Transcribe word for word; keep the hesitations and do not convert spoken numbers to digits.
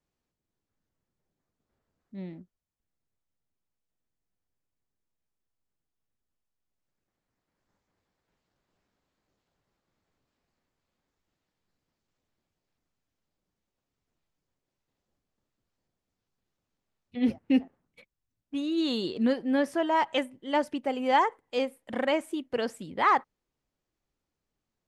Mm, sí, no, no es sola, es la hospitalidad, es reciprocidad.